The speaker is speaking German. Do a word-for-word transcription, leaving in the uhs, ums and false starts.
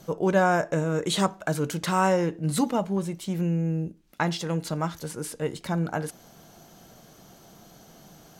Oder äh, ich habe also total einen super positiven Einstellung zur Macht. Das ist, äh, ich kann alles